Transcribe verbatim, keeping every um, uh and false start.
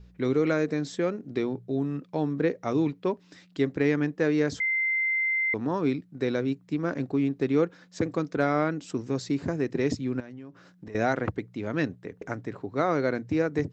logró la detención de un hombre adulto quien previamente había subido al automóvil de la víctima, en cuyo interior se encontraban sus dos hijas de tres y un año de edad respectivamente. Ante el juzgado de garantía de